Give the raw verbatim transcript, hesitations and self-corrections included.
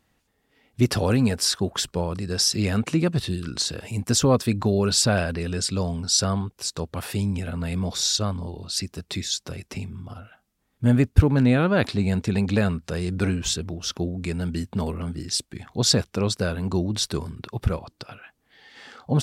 Vi tar inget skogsbad i dess egentliga betydelse, inte så att vi går särdeles långsamt, stoppar fingrarna i mossan och sitter tysta i timmar. Men vi promenerar verkligen till en glänta i Bruseboskogen en bit norr om Visby och sätter oss där en god stund och pratar. Om